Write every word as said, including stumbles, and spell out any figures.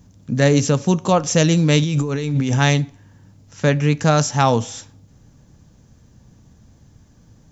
There is a food court selling Maggi Goreng behind Frederica's house.